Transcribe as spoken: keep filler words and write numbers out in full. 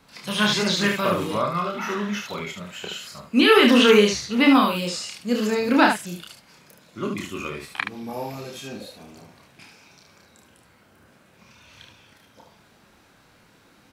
To znaczy, że preparuję. No ale dużo lubisz pojeść, no przecież sam. Nie lubię dużo jeść, lubię mało jeść. Nie lubię grubaski. Lubisz dużo jeść? No mało, ale często. No.